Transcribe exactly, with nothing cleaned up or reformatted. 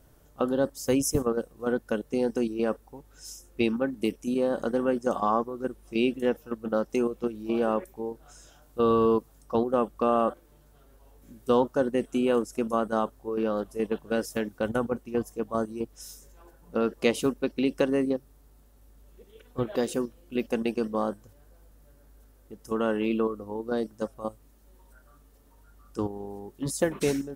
अगर आप सही से वर्क करते हैं तो ये आपको पेमेंट देती है। अदरवाइज आप अगर फेक रेफरल बनाते हो तो ये आपको अकाउंट आपका ब्लॉक कर देती है। उसके बाद आपको यहाँ से रिक्वेस्ट सेंड करना पड़ती है। उसके बाद ये कैश आउट पे क्लिक कर देती है और कैश आउट क्लिक करने के बाद ये थोड़ा रीलोड होगा एक दफ़ा तो इंस्टेंट पेमेंट